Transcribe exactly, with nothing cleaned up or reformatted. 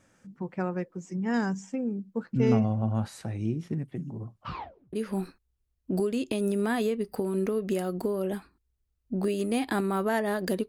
porque ela vai cozinhar, assim, porque Nossa, aí você me pegou. Liho guli enyuma y'ebikondo bya gola gwine amabara gali